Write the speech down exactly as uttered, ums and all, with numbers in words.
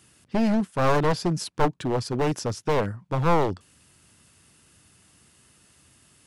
He who followed us and spoke to us awaits us there, behold.